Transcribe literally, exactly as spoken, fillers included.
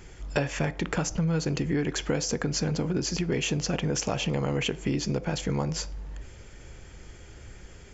Affected customers interviewed expressed their concerns over the situation, citing the slashing of membership fees in the past few months.